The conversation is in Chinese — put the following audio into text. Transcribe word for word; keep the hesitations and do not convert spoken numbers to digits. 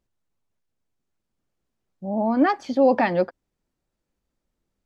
哦，那其实我感觉